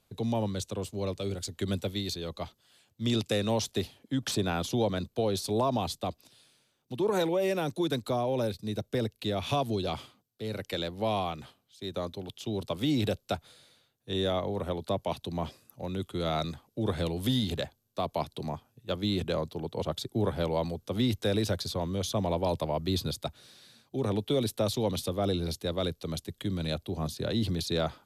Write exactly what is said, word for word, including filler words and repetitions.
kun maailmanmestaruus vuodelta yhdeksänkymmentäviisi, joka miltei nosti yksinään Suomen pois lamasta. Mutta urheilu ei enää kuitenkaan ole niitä pelkkiä havuja, perkele vaan. Siitä on tullut suurta viihdettä ja urheilutapahtuma on nykyään urheiluviihde-tapahtuma. Ja viihde on tullut osaksi urheilua, mutta viihteen lisäksi se on myös samalla valtavaa bisnestä. Urheilu työllistää Suomessa välillisesti ja välittömästi kymmeniä tuhansia ihmisiä.